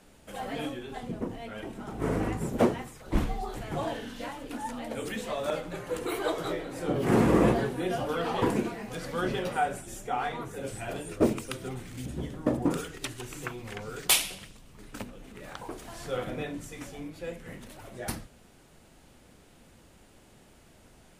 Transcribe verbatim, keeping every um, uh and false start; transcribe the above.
Nobody saw that. Okay, so this version, this version has sky instead of heaven, but the Hebrew word is the same word. Yeah. So, and then sixteen, you said? Yeah.